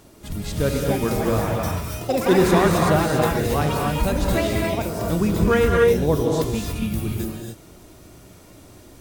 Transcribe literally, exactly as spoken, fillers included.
We study the Word of God. It is our desire that your life untouched today, and we pray that the Lord will speak to you with